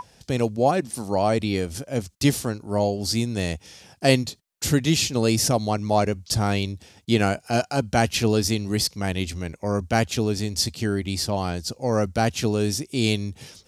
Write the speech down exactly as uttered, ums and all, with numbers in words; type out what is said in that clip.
been a wide variety of, of different roles in there. And traditionally someone might obtain, you know, a, a bachelor's in risk management or a bachelor's in security science or a bachelor's in